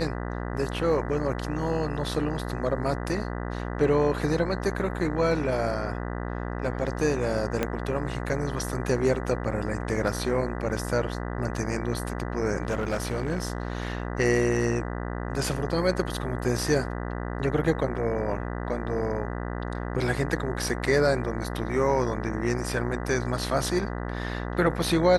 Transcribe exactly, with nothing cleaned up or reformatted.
De hecho, bueno, aquí no, no solemos tomar mate, pero generalmente creo que igual la, la parte de la, de la cultura mexicana es bastante abierta para la integración, para estar manteniendo este tipo de, de relaciones. Eh, Desafortunadamente, pues como te decía, yo creo que cuando, cuando pues la gente como que se queda en donde estudió o donde vivía inicialmente es más fácil, pero pues igual